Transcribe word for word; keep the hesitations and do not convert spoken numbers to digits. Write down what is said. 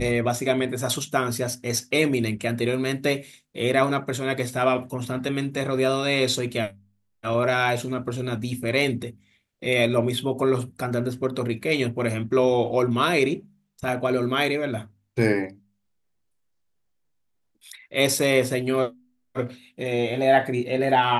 eh, básicamente esas sustancias es Eminem, que anteriormente era una persona que estaba constantemente rodeado de eso y que ahora es una persona diferente. Eh, lo mismo con los cantantes puertorriqueños, por ejemplo, Almighty, ¿sabe cuál es Almighty, verdad? Sí. Ese señor, eh, él era, cri- él era